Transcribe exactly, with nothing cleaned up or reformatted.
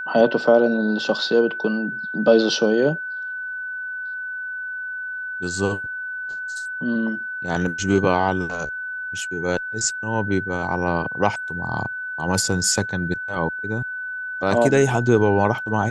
حياته فعلا الشخصية بتكون بايظة شوية. بالظبط. مم. يعني مش بيبقى على مش بيبقى تحس ان هو بيبقى على راحته مع مع مثلا السكن بتاعه كده. اه فاكيد اي حد بيبقى مع راحته مع